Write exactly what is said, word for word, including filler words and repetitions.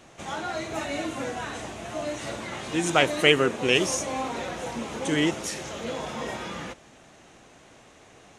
This is my favorite place to eat.